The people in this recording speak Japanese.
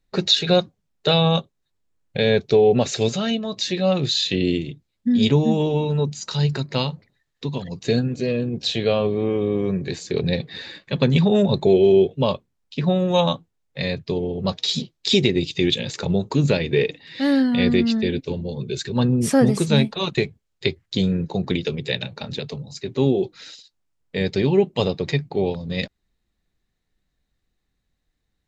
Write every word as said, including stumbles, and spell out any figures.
く違った、えっと、まあ、素材も違うし、うんうん。色の使い方とかも全然違うんですよね。やっぱ日本はこう、まあ、基本は、えっと、まあ、木、木でできてるじゃないですか。木材で、うえーできんうんうん。てると思うんですけど、まあ、そうで木すね。材か鉄、鉄筋コンクリートみたいな感じだと思うんですけど、えっと、ヨーロッパだと結構ね、